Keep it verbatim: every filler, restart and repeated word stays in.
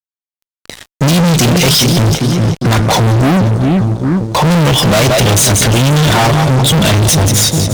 Neben den echten Makuru kommen noch weitere Safrini-Arten zum Einsatz.